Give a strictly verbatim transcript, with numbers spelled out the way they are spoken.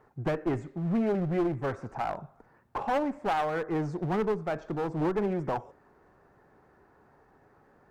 that is really, really versatile. Cauliflower is one of those vegetables. We're going to use the